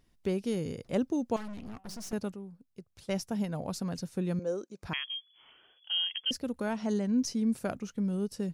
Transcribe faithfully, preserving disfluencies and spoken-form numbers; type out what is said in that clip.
begge albuebøjninger, og så sætter du et plaster henover, som altså følger med i pakken. Det skal du gøre halvanden time, før du skal møde til